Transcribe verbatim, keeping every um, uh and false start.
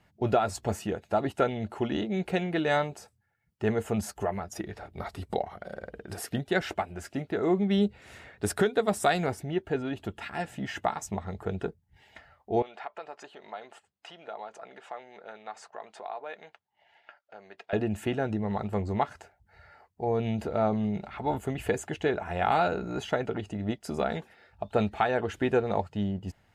Und da ist es passiert. Da habe ich dann einen Kollegen kennengelernt, der mir von Scrum erzählt hat. Da dachte ich, boah, das klingt ja spannend. Das klingt ja irgendwie, das könnte was sein, was mir persönlich total viel Spaß machen könnte. Und habe dann tatsächlich mit meinem Team damals angefangen, nach Scrum zu arbeiten. Mit all den Fehlern, die man am Anfang so macht. Und ähm, habe aber für mich festgestellt, ah ja, das scheint der richtige Weg zu sein. Habe dann ein paar Jahre später dann auch die, die